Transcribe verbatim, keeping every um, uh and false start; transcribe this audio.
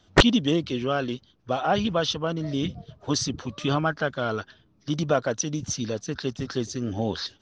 ke dibeke jwale baahi ba shebane le ho se phuthuwe ha matlakala le dibaka tse ditshila tse tletse-tletseng hohle.